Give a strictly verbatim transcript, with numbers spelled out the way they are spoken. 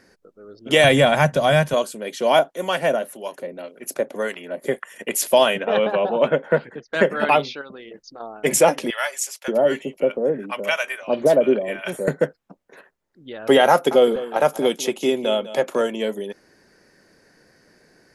But there was no Yeah, yeah, I had to I had to also make sure. I in my head I thought, okay, no, it's pepperoni, like it's fine. However, what- It's pepperoni, I'm surely it's not. exactly right. It's just Right, it's pepperoni. just But pepperoni. I'm So glad I did I'm glad I answer did that. answer. So, Yeah, but yeah, I'd have to go. I'd have to go chicken, um, pepperoni over in